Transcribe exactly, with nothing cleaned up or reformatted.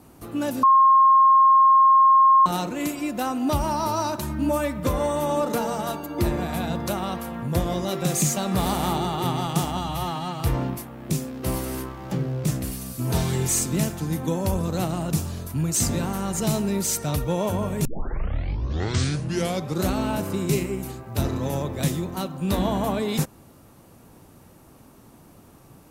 Старые дома, мой город — это молодость сама. Мой светлый город, мы связаны с тобой биографией, дорогою одной.